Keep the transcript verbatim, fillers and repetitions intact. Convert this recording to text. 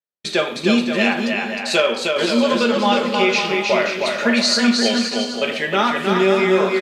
don't need that. So, so there's a little bit of modification required. It's pretty simple, but if you're not familiar or